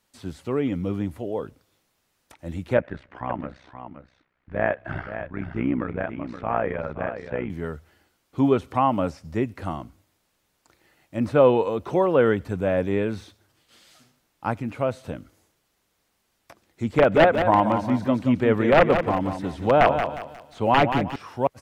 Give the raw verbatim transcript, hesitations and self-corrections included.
Genesis three and moving forward. And he kept his promise, promise that, that Redeemer, Redeemer, that Messiah, that, Messiah, that Savior, who was promised, did come. And so a corollary to that is, I can trust him. He kept that, that promise, promise. He's going to keep every other promise as well. So I can trust